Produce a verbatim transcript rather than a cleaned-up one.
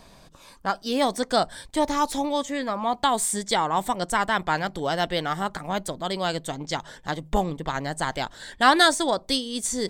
然后也有这个，就他要冲过去，然后到死角，然后放个炸弹把人家堵在那边，然后他赶快走到另外一个转角，然后就嘣就把人家炸掉。然后那是我第一次